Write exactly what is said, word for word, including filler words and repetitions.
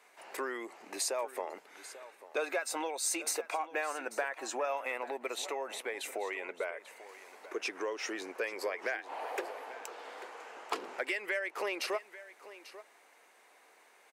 through the cell phone. Those got some little seats that pop down in the back as well, and a little bit of storage space for you in the back. Put your groceries and things like that. Again, very clean truck.